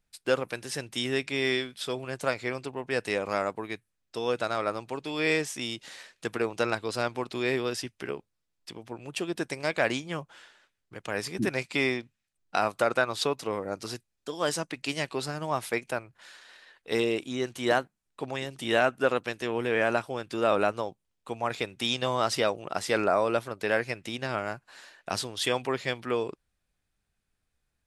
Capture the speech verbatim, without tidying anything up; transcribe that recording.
de repente sentís de que sos un extranjero en tu propia tierra, ¿verdad? Porque todos están hablando en portugués y te preguntan las cosas en portugués y vos decís, pero tipo, por mucho que te tenga cariño, me parece que tenés que adaptarte a nosotros, ¿verdad? Entonces, todas esas pequeñas cosas nos afectan. Eh, identidad, como identidad, de repente vos le ves a la juventud hablando como argentino hacia, un, hacia el lado de la frontera argentina, ¿verdad? Asunción, por ejemplo.